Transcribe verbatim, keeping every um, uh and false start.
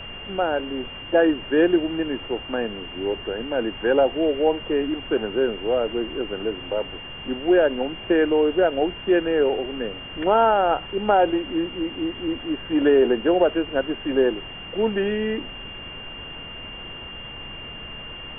imali kayiveli ku-Ministry of Mines yodwa, imali ivela kuwo konke imisebenzi eyenziwayo ezweni leZimbabwe, ibuya ngomthelo, ibuya ngokutshiyeneyo okuningi. Nxa imali isilele njengoba sesingathi isilele kuli